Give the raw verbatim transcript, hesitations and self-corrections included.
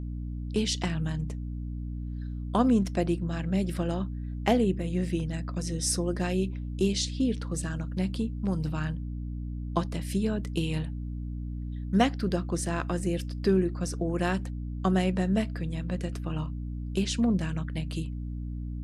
És elment. Amint pedig már megy vala, elébe jövének az ő szolgái, és hírt hozának neki, mondván: a te fiad él. Megtudakozá azért tőlük az órát, amelyben megkönnyebbedett vala, és mondának neki: